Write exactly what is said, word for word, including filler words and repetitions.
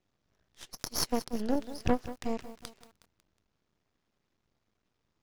шестьдесят минут взрыв в бейруте